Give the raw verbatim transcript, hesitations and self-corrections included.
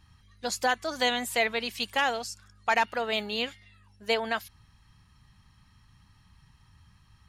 Los datos deben ser verificados para provenir de una